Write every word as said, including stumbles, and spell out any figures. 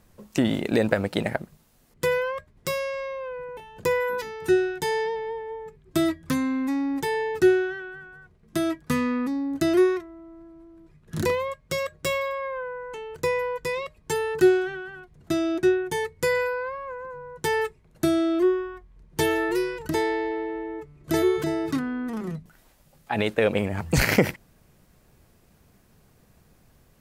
ที่เรียนไปเมื่อกี้นะครับอันนี้เติมเองนะครับ